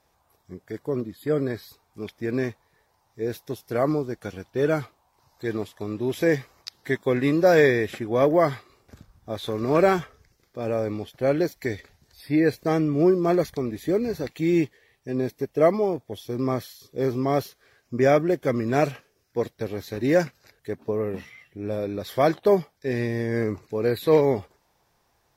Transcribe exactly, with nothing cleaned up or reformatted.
en qué condiciones nos tiene estos tramos de carretera que nos conduce, que colinda de Chihuahua a Sonora, para demostrarles que sí están muy malas condiciones. Aquí en este tramo pues es más, es más viable caminar por terracería que por la, el asfalto, eh, por eso